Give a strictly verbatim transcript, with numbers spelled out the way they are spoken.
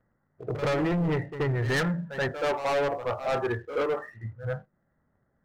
Управленийӗ ҫӗнӗшӗм сайтра палӑртнӑ адрес тӑрӑх ҫитнӗ.